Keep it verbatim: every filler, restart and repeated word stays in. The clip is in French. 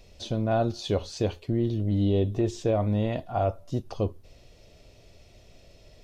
national sur circuit lui est décerné à titre